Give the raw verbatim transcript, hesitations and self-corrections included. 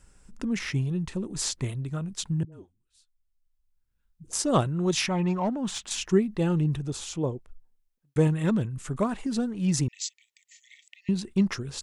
the machine until it was standing on its nose. The sun was shining almost straight down into the slope. Van Emmon forgot his uneasiness about the craft in his interest